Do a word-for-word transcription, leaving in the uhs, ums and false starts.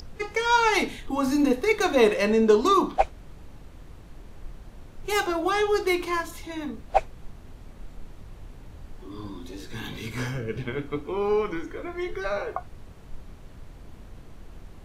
guy who was in the thick of it and in the loop. Yeah, but why would they cast him? Ooh, this is gonna be good. Ooh, this is gonna be good.